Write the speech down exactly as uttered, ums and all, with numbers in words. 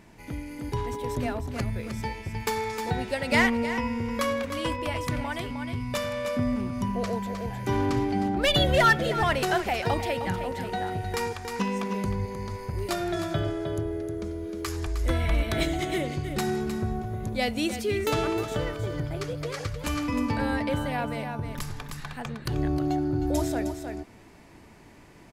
Let's just get off get boost. What are we gonna get? Please be extra money. Hmm. Or auto, auto. Mini V I P party. Okay, I'll take that. I'll take that. Yeah, these two. I'm not sure if they've played it yet. Uh, if they have it, hasn't been that much. Also, also.